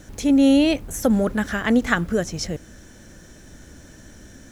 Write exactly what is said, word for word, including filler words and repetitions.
ทีนี้สมมุตินะคะอันนี้ถามเผื่อเฉย